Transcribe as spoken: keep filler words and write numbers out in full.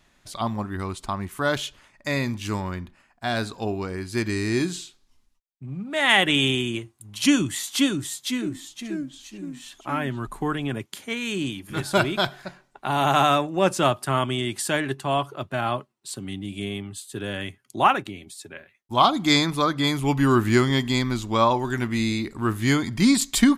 I'm one of your hosts, Tommy Fresh, and joined, as always, it is... Maddie! Juice, juice, juice, juice, juice, juice. I am recording in a cave this week. uh, what's up, Tommy? Excited to talk about some indie games today. A lot of games today. A lot of games, a lot of games. We'll be reviewing a game as well. We're going to be reviewing these two